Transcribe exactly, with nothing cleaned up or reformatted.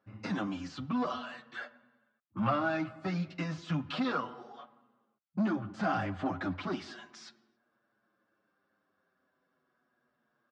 Enemy's blood. My fate is to kill. No time for complacence.